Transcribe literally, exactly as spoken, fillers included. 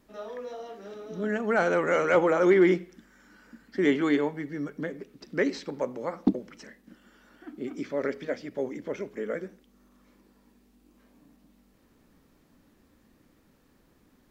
Voilà, voilà, voilà, voilà, oui, oui. C'est les jouets, mais baisse comme pas de bras. Oh putain. Il, il faut respirer, il faut, il faut souffler là.